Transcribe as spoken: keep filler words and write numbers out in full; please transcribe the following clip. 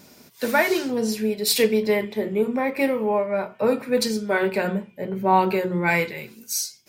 The riding was redistributed into Newmarket, Aurora, Oak Ridges, Markham, and Vaughan ridings.